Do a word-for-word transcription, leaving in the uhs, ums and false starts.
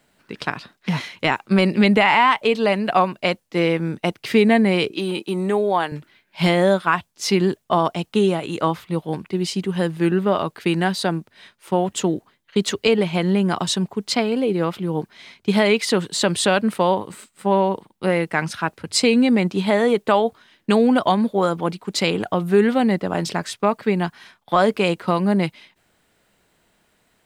det er klart. Ja. Ja, men, men der er et eller andet om, at, øh, at kvinderne i, i Norden havde ret til at agere i offentlig rum. Det vil sige, at du havde vølver og kvinder, som foretog rituelle handlinger, og som kunne tale i det offentlige rum. De havde ikke så, som sådan for, forgangsret på tinge, men de havde dog nogle områder, hvor de kunne tale, og vølverne, der var en slags spåkvinder, rådgav kongerne,